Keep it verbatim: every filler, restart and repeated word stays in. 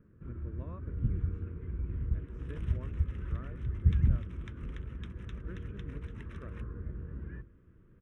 When the law accuses him, and sin wants to drive Christ out, the Christian looks to Christ.